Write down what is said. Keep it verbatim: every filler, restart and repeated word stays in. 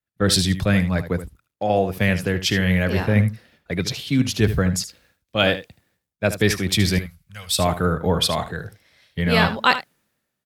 versus you playing like with all the fans there cheering and everything. Yeah. Like it's a huge difference, but that's basically choosing no soccer or soccer, you know? Yeah, well, I,